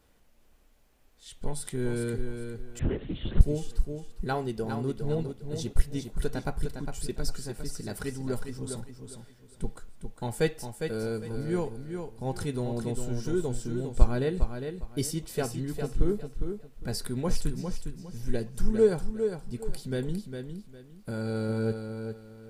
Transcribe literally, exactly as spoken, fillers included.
Je pense que tu réfléchis trop, trop. Là, on est dans un autre monde. J'ai pris des coups. Toi, t'as pas pris de coups. Tu sais pas ce que ça fait. C'est la vraie douleur que je ressens. Donc, donc, en fait, en fait, euh, vaut mieux, mieux rentrer dans, dans, dans ce jeu, dans ce monde parallèle, parallèle, essayer de faire du mieux qu'on peut, peut. Parce que moi, je te dis, moi, je te dis, vu la douleur, douleur des coups qu'il m'a mis, euh,